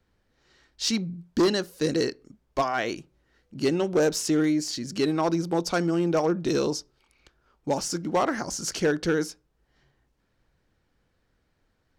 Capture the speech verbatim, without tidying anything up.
She benefited by getting a web series. She's getting all these multi-million dollar deals, while Suki Waterhouse's characters